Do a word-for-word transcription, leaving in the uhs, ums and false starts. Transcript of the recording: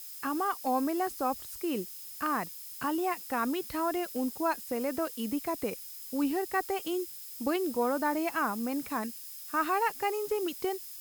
ᱟᱢᱟᱜ ᱚᱢᱮᱞᱟ soft skill ᱟᱨ ᱟᱞᱮᱭᱟᱜ ᱠᱟᱹᱢᱤ ᱴᱷᱟᱶ ᱨᱮ ᱩᱱᱠᱩᱣᱟᱜ ᱥᱮᱞᱮᱫᱚᱜ ᱤᱫᱤ ᱠᱟᱛᱮ ᱩᱭᱦᱟᱹᱨ ᱠᱟᱛᱮ ᱤᱧ ᱵᱟᱹᱧ ᱜᱚᱲᱚ ᱫᱟᱲᱮᱭᱟᱜᱼᱟ ᱢᱮᱱᱠᱷᱟᱱ ᱦᱟᱦᱟᱲᱟᱜ ᱠᱟᱹᱱᱟᱹᱧ ᱡᱮ ᱢᱤᱫᱴᱟᱝ